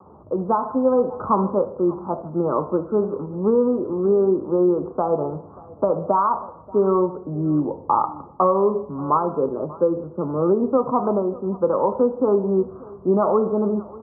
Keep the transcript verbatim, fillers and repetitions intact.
exactly like comfort food type of meals, which was really, really, really exciting. But that fills you up. Oh my goodness, those are some lethal combinations, but it also shows you you're not always going to be